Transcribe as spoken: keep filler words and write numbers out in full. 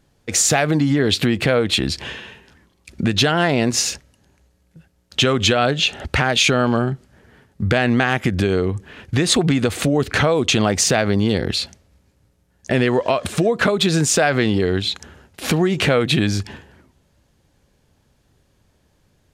Like seventy years, three coaches. The Giants, Joe Judge, Pat Shurmur, Ben McAdoo, this will be the fourth coach in like seven years. And they were uh, four coaches in seven years, three coaches